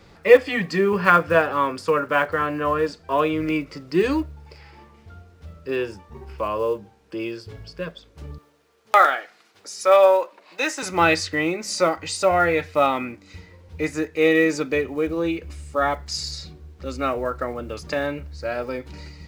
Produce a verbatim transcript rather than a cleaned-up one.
If you do have that um, sort of background noise, all you need to do is follow these steps. Alright, so this is my screen. So, sorry if um, it's, it is a bit wiggly. Fraps does not work on Windows ten, sadly.